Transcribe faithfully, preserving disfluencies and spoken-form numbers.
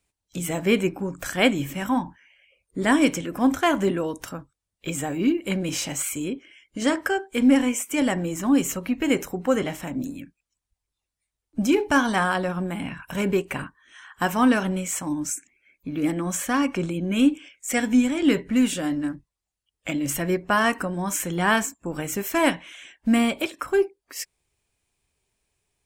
Ils avaient des goûts très différents. L'un était le contraire de l'autre. Ésaü aimait chasser, Jacob aimait rester à la maison et s'occuper des troupeaux de la famille. Dieu parla à leur mère, Rebecca, avant leur naissance. Il lui annonça que l'aîné servirait le plus jeune. Elle ne savait pas comment cela pourrait se faire, mais elle crut